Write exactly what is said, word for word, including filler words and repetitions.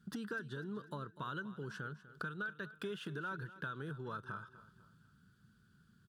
मूर्ति का जन्म और पालन पोषण कर्नाटक के शिदलाघट्टा में हुआ था।